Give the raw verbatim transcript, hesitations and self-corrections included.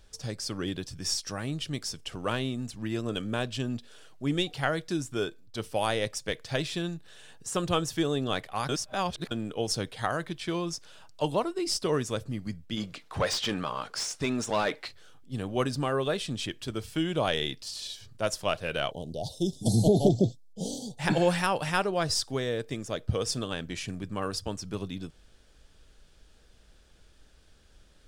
It takes the reader to this strange mix of terrains, real and imagined. We meet characters that defy expectation, sometimes feeling like arcs and also caricatures. A lot of these stories left me with big question marks. Things like, you know, what is my relationship to the food I eat? That's Flathead out one day. how, or how how do I square things like personal ambition with my responsibility to